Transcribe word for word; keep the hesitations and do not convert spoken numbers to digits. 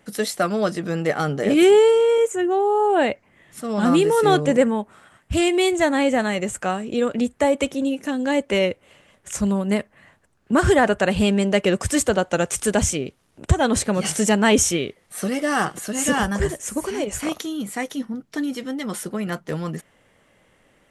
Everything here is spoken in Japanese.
靴下も自分で編んだやつ。ええー、すごい。編みそうなんです物ってでよ。も平面じゃないじゃないですか。色、立体的に考えて、そのね、マフラーだったら平面だけど、靴下だったら筒だし、ただのしかいや、も筒じゃないし、それが、それが、なんか、すごく、すごくないさいですか？最近、最近本当に自分でもすごいなって思うんです。